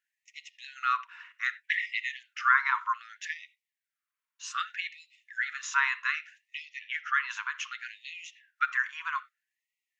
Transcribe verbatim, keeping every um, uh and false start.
It's blown up and it didn't drag out for a long time. Some people are even saying they know that Ukraine is eventually going to lose, but they're even